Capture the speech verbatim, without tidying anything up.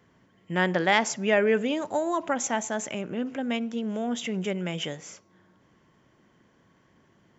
Nonetheless, we are reviewing all our processes and implementing more stringent measures.